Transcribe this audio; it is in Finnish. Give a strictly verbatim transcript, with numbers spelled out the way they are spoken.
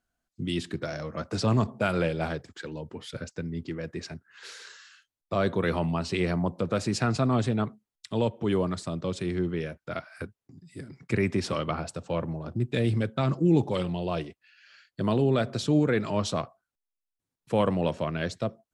viisikymmentä euroa, että sanot tälleen lähetyksen lopussa, ja sitten Niki veti sen taikurihomman siihen, mutta tota, siis hän sanoi siinä loppujuonnossaan tosi hyvin, että, että kritisoi vähän sitä formulaa, että miten ihme, tämä on ulkoilmalaji, ja mä luulen, että suurin osa formulafaneista